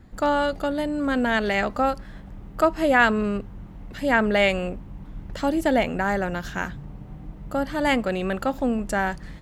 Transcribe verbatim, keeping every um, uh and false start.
ก็ก็เล่นมานานแล้วก็ก็พยายามพยายามแรงเท่าที่จะแรงได้แล้วนะคะก็ถ้าแรงกว่านี้มันก็คงจะ